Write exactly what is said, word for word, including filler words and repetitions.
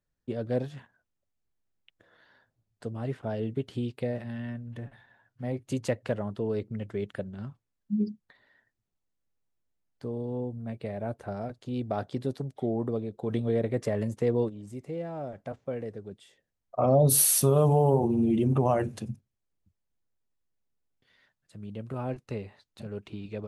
कि अगर तुम्हारी फाइल भी ठीक है एंड मैं एक चीज़ चेक कर रहा हूँ, तो एक मिनट वेट करना। हम्म। तो मैं कह रहा था कि बाकी जो तुम कोड वगैरह कोडिंग वगैरह के चैलेंज थे वो इजी थे या टफ पड़ रहे थे कुछ? आ, सर वो मीडियम टू हार्ड थे। अच्छा, मीडियम टू हार्ड थे। चलो ठीक है।